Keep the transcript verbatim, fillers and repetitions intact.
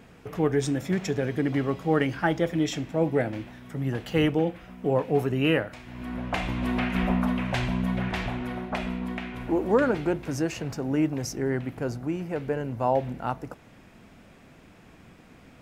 Recorders in the future that are going to be recording high-definition programming from either cable or over the air. We're in a good position to lead in this area because we have been involved in optical